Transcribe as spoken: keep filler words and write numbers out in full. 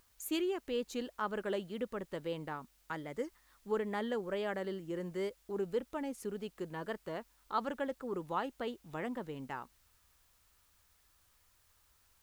சிறிய பேச்சில் அவர்களை ஈடுபடுத்த வேண்டாம் அல்லது ஒரு நல்ல உரையாடலில் இருந்து ஒரு விற்பனை சுருதிக்கு நகர்த்த அவர்களுக்கு ஒரு வாய்ப்பை வழங்க வேண்டாம்.